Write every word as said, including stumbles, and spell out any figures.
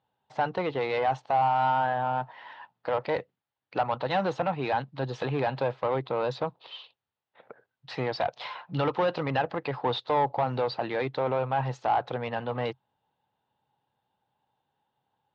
Bastante que llegué hasta, creo que la montaña donde están los gigantes, donde está el gigante de fuego y todo eso. Sí, o sea, no lo pude terminar porque justo cuando salió y todo lo demás estaba terminando medicina.